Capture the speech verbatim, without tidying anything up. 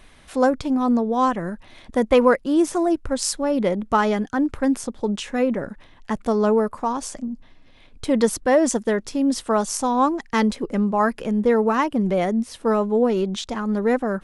floating on the water that they were easily persuaded by an unprincipled trader at the lower crossing to dispose of their teams for a song and to embark in their wagon beds for a voyage down the river.